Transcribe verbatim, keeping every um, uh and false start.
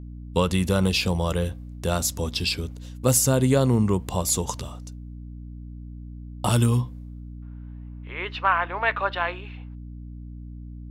با دیدن شماره دست پاچه شد و سریعا اون رو پاسخ داد. الو؟ هیچ معلومه کجایی؟